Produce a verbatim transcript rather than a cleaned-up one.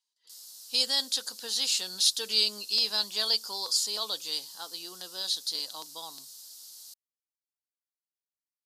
He then took a position studying evangelical theology at the University of Bonn.